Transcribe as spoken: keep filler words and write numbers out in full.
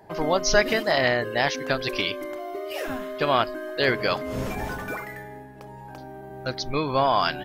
For one second, and Nash becomes a key. Come on, there we go. Let's move on.